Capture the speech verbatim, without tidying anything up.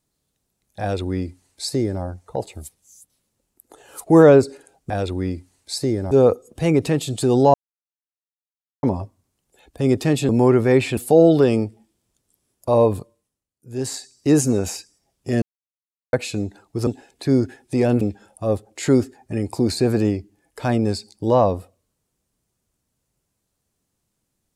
as we see in our culture. Whereas, as we see in our, the paying attention to the law, paying attention to the motivation, folding of this isness in direction with to the understanding of truth and inclusivity, kindness, love.